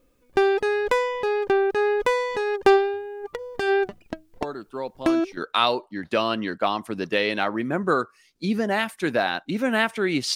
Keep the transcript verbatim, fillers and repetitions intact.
Or throw a punch, you're out, you're done, you're gone for the day. And I remember even after that, even after he